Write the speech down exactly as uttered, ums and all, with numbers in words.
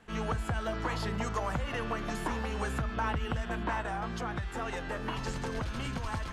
You a celebration, you gon' hate it when you see me with somebody living better. I'm trying to tell you that me just doing me gon' have